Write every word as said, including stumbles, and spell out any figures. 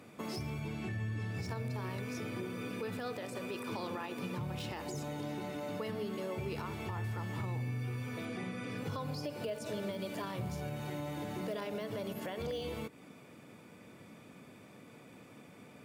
Sometimes we feel there's a big hole right in our chest when we know we are far from home. Homesick gets me many times, but I met many friendly